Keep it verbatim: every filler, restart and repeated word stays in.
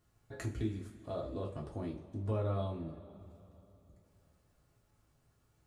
I completely uh, lost my point, but um,